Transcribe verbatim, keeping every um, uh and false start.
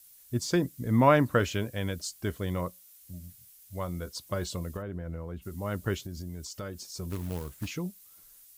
it seemed, in my impression, and it's definitely not one that's based on a great amount of knowledge, but my impression is in the States it's a little more official.